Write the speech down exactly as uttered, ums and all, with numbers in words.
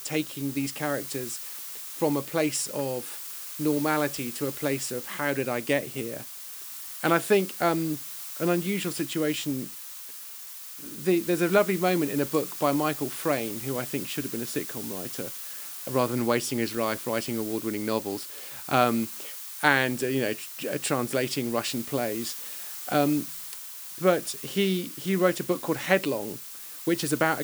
taking these characters from a place of normality to a place of how did I get here. And I think um, an unusual situation, the, there's a lovely moment in a book by Michael Frayn, who I think should have been a sitcom writer, rather than wasting his life writing award-winning novels, um, and, uh, you know, tr- translating Russian plays. Um, but he he wrote a book called Headlong, which is about a